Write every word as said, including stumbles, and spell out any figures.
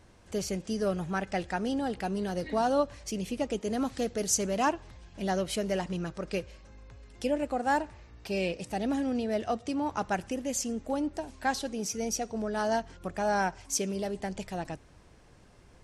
Este sentido nos marca el camino, el camino adecuado, significa que tenemos que perseverar en la adopción de las mismas, porque quiero recordar que estaremos en un nivel óptimo a partir de cincuenta casos de incidencia acumulada por cada cien mil habitantes cada catorce.